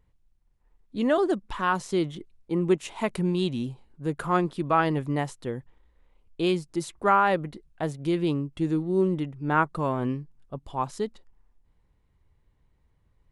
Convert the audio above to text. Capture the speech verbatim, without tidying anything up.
You know the passage in which Hecamede, the concubine of Nestor, is described as giving to the wounded Machaon a posset?